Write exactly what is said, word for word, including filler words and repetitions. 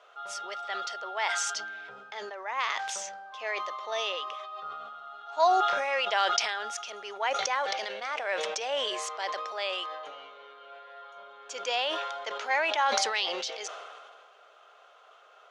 with them to the west, and the rats carried the plague. Whole prairie dog towns can be wiped out in a matter of days by the plague. Today, the prairie dog's range is